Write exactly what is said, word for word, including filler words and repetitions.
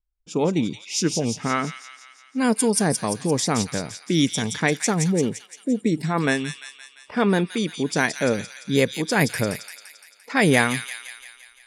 着礼侍奉他。那坐在宝座上的必展开帐幕，覆庇他们，他们必不再饿，也不再渴。太阳、